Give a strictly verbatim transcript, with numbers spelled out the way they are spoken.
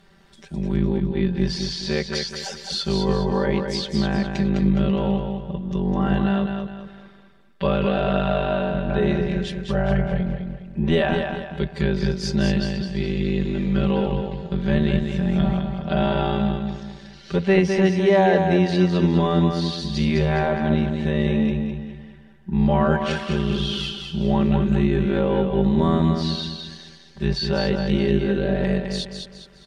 And we will be the sixth, so we're right smack in the middle of the lineup. But uh, they just bragging. Yeah, because it's nice to be in the middle of anything. Um, but they said, yeah, these are the months. Do you have anything? March was one of the available months. This idea that I had